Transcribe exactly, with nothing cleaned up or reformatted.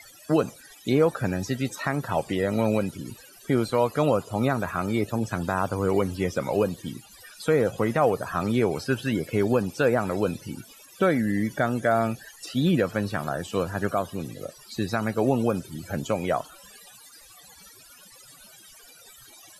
问，也有可能是去参考别人问问题。譬如说跟我同样的行业，通常大家都会问一些什么问题，所以回到我的行业，我是不是也可以问这样的问题？对于刚刚奇艺的分享来说，他就告诉你了，事实上那个问问题很重要。